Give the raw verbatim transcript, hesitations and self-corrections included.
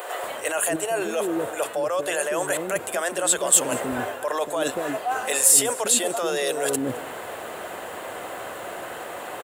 En Argentina los, los porotos y las legumbres prácticamente no se consumen, por lo cual el cien por ciento de nuestro